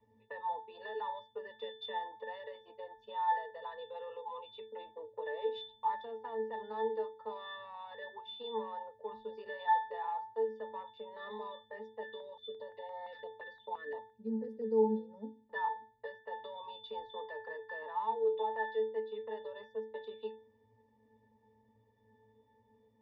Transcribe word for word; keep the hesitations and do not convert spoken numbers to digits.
Pe mobile la unsprezece centre rezidențiale de la nivelul municipiului București. Aceasta însemnând că reușim în cursul zilei de astăzi să vaccinăm peste două sute de, de persoane. Din peste două mii, nu? Da, peste două mii cinci sute cred că erau. Toate aceste cifre doresc să specific